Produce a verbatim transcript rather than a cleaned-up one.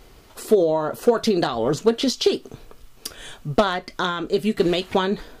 for fourteen dollars, which is cheap. But um, if you can make one